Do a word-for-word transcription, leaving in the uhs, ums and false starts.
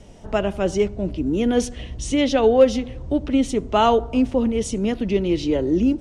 para fazer com que Minas seja hoje o principal em fornecimento de energia limpa